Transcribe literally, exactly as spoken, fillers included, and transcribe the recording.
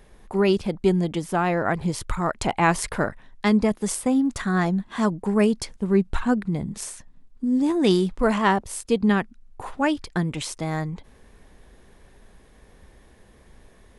Great had been the desire on his part to ask her, and at the same time how great the repugnance. Lily, perhaps, did not quite understand.